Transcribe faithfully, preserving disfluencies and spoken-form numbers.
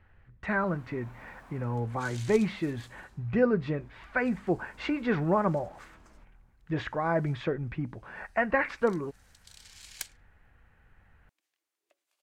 talented, you know, vivacious, diligent, faithful. She just run them off, describing certain people. And that's the